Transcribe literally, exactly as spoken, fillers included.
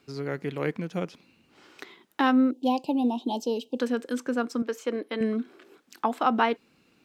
sogar geleugnet hat? Ähm, ja, können wir machen. Also ich würde das jetzt insgesamt so ein bisschen in aufarbeiten.